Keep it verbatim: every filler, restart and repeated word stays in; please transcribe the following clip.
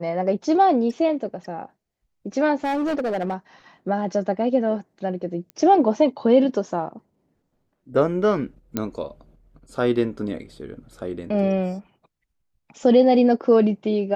ね、なんかいちまんにせんとかさ、いちまんさんぜんとかなら、ま、まあ、ちょっと高いけどってなるけど、いちまんごせん超えるとさ、だんだん、なんか、サイレント値上げしてるよな、サイレントう値上げ。ん、それなりのクオリティが